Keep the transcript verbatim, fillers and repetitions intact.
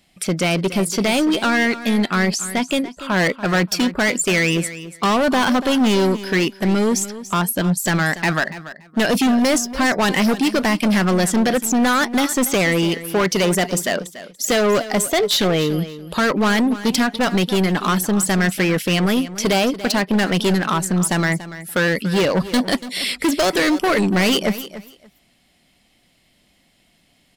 today, because today we are in our second part of our two-part series all about helping you create the most awesome summer ever. Now, if you missed part one, I hope you go back and have a listen, but it's not necessary for today's episode. So essentially, part one, we talked about making an awesome summer for your family. Today, we're talking about making an awesome summer for you, because both are important, right? If